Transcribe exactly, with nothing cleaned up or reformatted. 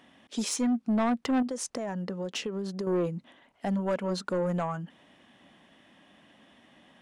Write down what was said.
He seemed not to understand what she was doing and what was going on.